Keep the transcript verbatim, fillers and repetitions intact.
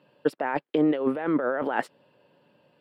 back in November of last year.